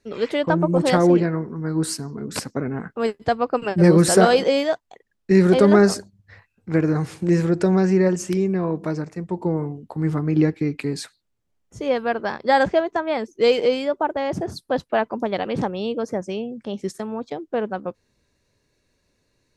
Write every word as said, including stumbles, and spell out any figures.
No, de hecho, yo con tampoco soy mucha bulla, así. no, no me gusta, no me gusta para nada. A mí tampoco me Me gusta. Lo he, gusta, he ido, he disfruto ido a las más, dos. perdón, disfruto más ir al cine o pasar tiempo con, con mi familia que, que eso. Sí, es verdad. La verdad es que a mí también. He, he ido un par de veces, pues, para acompañar a mis amigos y así, que insisten mucho, pero tampoco.